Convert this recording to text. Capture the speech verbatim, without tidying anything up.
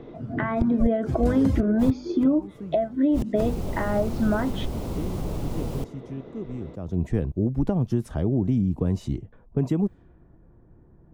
and we are going to miss you every bit as much. 个别有价证券无不当之财务利益关系。本节目